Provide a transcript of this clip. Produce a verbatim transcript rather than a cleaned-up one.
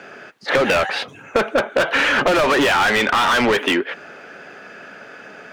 Let's go Ducks. Oh no, but yeah, I mean, I, I'm with you.